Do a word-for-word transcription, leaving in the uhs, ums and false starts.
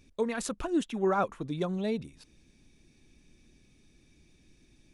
Only I supposed you were out with the young ladies.